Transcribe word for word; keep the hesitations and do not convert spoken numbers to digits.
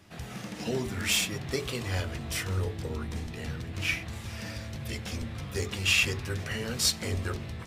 Oh, their shit, they can have internal organ damage. They can, they can shit their pants and their